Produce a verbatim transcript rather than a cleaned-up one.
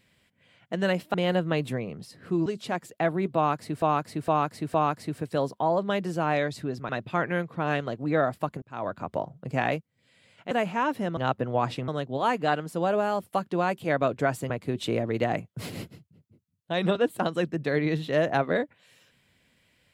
And then I found the man of my dreams, who really checks every box, who fox, who fox, who fox, who fulfills all of my desires, who is my, my partner in crime. Like, we are a fucking power couple, okay? And I have him up and washing. I'm like, well, I got him, so what the fuck do I care about dressing my coochie every day? I know that sounds like the dirtiest shit ever.